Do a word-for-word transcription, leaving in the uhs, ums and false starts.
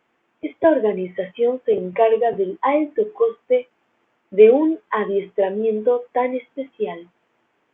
Esta organización se encarga del alto coste de un adiestramiento tan especial.